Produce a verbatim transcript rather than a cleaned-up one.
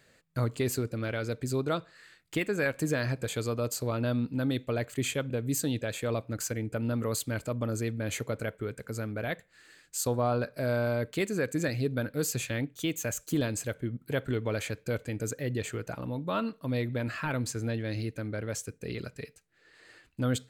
ahogy készültem erre az epizódra. kétezer-tizenhetes az adat, szóval nem, nem épp a legfrissebb, de viszonyítási alapnak szerintem nem rossz, mert abban az évben sokat repültek az emberek. Szóval kétezer-tizenhétben összesen kétszázkilenc repül, repülőbaleset történt az Egyesült Államokban, amelyekben háromszáznegyvenhét ember vesztette életét. Na most